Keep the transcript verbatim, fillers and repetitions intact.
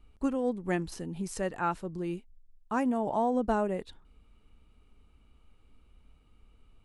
"Good old Remsen," he said affably. "I know all about it."